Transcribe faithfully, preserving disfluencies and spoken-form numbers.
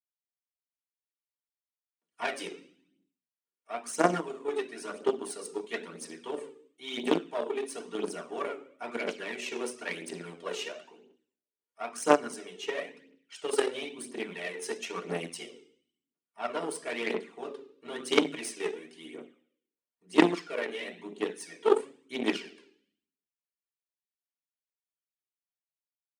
один. Оксана выходит из автобуса с букетом цветов и идет по улице вдоль забора, ограждающего строительную площадку. Оксана замечает, что за ней устремляется черная тень. Она ускоряет ход, но тень преследует ее. Девушка роняет букет цветов и бежит.